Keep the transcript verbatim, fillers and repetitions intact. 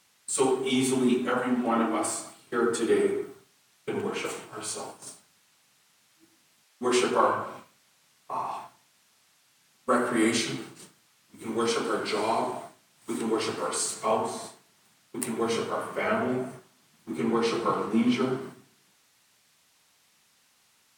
so easily every one of us here today can worship ourselves. Worship our uh, recreation. We can worship our job. We can worship our spouse. We can worship our family. We can worship our leisure.